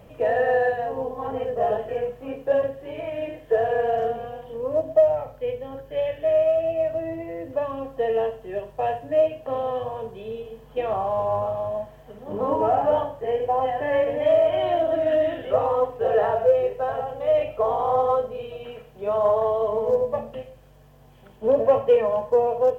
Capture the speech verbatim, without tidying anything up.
Que vous rendez dans quel si petite, vous portez danser les rubans, la surface mes conditions. Vous portez danser les rubans, la dépasse mes conditions. Vous portez, vous portez encore